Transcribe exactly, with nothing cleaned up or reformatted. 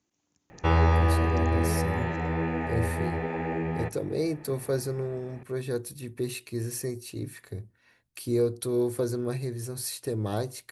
conservação, enfim. Eu também estou fazendo um projeto de pesquisa científica que eu estou fazendo uma revisão sistemática